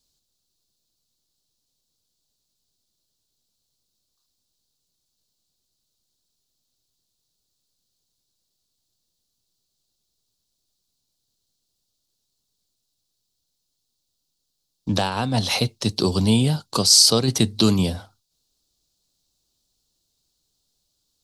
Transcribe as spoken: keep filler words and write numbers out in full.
ده عمل حتة أغنية كسرت الدنيا.